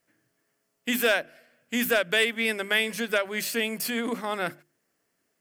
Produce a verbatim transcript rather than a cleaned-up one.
He's that, he's that baby in the manger that we sing to on a